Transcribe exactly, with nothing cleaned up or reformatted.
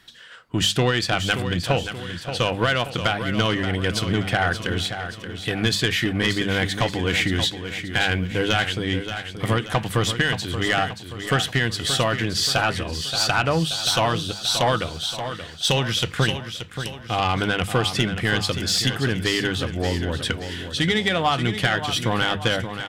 whose stories have never been told. So right off the bat, you know you're going to get some new characters in this issue, maybe the next couple issues. And there's actually a couple first appearances. We got first appearance of Sergeant Sazos, Sados, Sardos, Soldier Supreme, um, and then a first team appearance of the Secret Invaders of World War Two. So you're going to get a lot of new characters thrown out there.